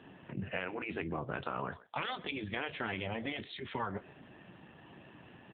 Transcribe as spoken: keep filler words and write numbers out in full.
And what do you think about that, Tyler? I don't think he's going to try again. I think it's too far.